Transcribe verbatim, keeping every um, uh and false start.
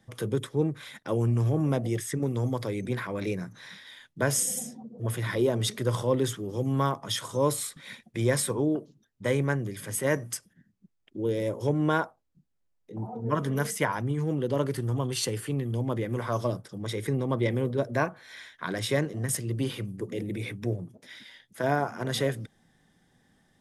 طيبتهم، او ان هم بيرسموا ان هم طيبين حوالينا. بس هم في الحقيقة مش كده خالص، وهم اشخاص بيسعوا دايما للفساد. وهم المرض النفسي عاميهم لدرجة ان هم مش شايفين ان هم بيعملوا حاجة غلط، هم شايفين ان هم بيعملوا ده, ده علشان الناس اللي بيحب اللي بيحبوهم. فانا شايف